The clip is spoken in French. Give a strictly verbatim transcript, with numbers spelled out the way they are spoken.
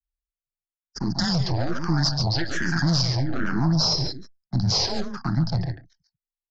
Son territoire correspond actuellement au de la Mauricie et du Sud en Italie.